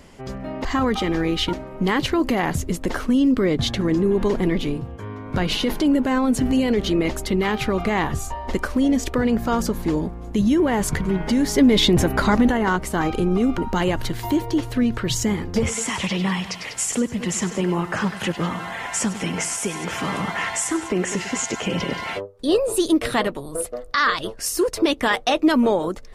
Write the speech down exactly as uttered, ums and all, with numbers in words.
Power generation. Natural gas is the clean bridge to renewable energy. By shifting the balance of the energy mix to natural gas, the cleanest burning fossil fuel, the U S could reduce emissions of carbon dioxide in new by up to fifty-three percent. This Saturday night, slip into something more comfortable, something sinful, something sophisticated. In The Incredibles, I, suitmaker Edna Mode,